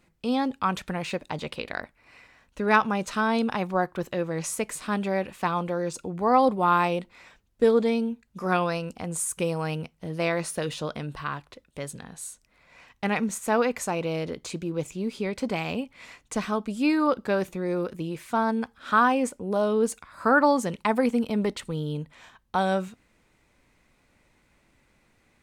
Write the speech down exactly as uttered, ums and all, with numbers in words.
and entrepreneurship educator. Throughout my time, I've worked with over six hundred founders worldwide, building, growing, and scaling their social impact business. And I'm so excited to be with you here today to help you go through the fun highs, lows, hurdles, and everything in between of